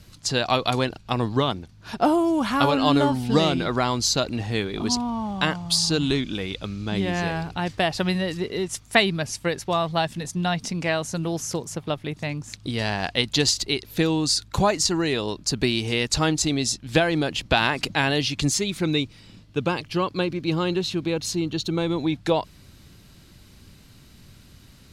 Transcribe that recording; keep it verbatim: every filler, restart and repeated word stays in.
to I, I went on a run. Oh, how I went on lovely. a run around Sutton Hoo. It was oh. absolutely amazing. Yeah, I bet. I mean, it's famous for its wildlife and its nightingales and all sorts of lovely things. Yeah, it just it feels quite surreal to be here. Time Team is very much back, and as you can see from the the backdrop, maybe behind us, you'll be able to see in just a moment, we've got